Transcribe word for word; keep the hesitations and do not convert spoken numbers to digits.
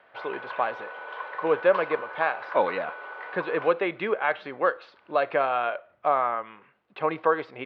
absolutely despise it. But with them, I give them a pass. Oh, yeah. Because what they do actually works. Like uh, um, Tony Ferguson, he